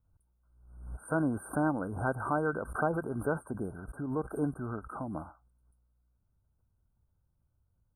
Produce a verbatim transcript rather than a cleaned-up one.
Fanny's family had hired a private investigator to look into her coma.